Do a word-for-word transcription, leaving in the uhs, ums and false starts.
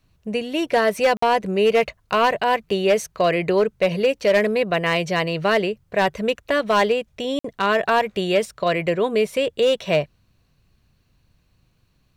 Delhi Ghaziabad Meerut RRTS corridor पहले चरण में बनाए जाने वाले प्राथमिकता वाले तीन आरआरटीएस कॉरिडोरों में से एक है।